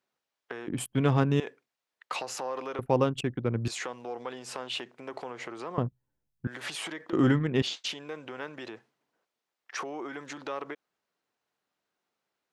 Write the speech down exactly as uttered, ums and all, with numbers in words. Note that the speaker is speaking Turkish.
Eee, üstüne, hani, kas ağrıları falan çekiyordu. Hani, biz şu an normal insan şeklinde konuşuyoruz ama Luffy sürekli ölümün eşiğinden dönen biri. Çoğu ölümcül darbe